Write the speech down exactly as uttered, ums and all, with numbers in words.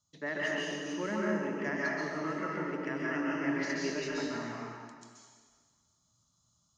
Els versos foren publicats al Volum Republicà de la Guerra Civil Espanyola.